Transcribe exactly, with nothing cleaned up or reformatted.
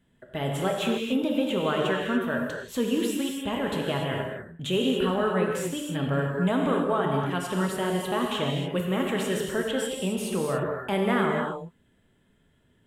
Beds let you individualize your comfort, so you sleep better together. J D Power ranks Sleep Number number one in customer satisfaction with mattresses purchased in-store. And now,